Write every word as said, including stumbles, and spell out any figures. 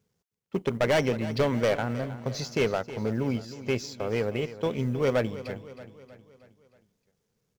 Tutto il bagaglio di John Vehrehan consisteva, come lui stesso aveva detto, in due valigie.